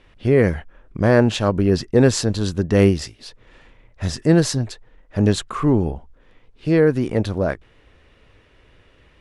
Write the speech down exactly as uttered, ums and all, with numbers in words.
Here man shall be as innocent as the daisies, as innocent and as cruel. Here the intellect